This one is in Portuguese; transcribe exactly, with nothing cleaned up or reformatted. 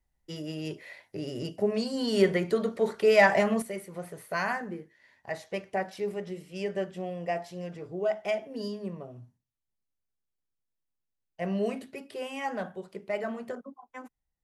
E e e comida e tudo, porque a eu não sei se você sabe, a expectativa de vida de um gatinho de rua é mínima. É muito pequena, porque pega muita doença.